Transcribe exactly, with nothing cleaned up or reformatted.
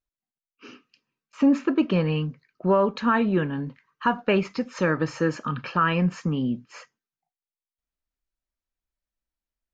Since the beginning, Guo Tai Yunnan have based its services on clients' needs.